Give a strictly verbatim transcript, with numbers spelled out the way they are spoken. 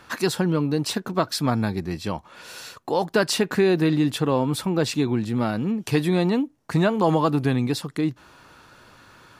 크게 설명된 체크박스 만나게 되죠. 꼭 다 체크해야 될 일처럼 성가시게 굴지만 개중에는 그냥 넘어가도 되는 게 섞여 있